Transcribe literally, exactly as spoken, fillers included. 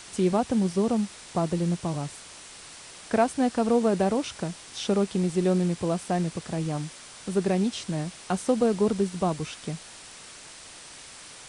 витиеватым узором падали на палас. Красная ковровая дорожка с широкими зелеными полосами по краям, заграничная, особая гордость бабушки.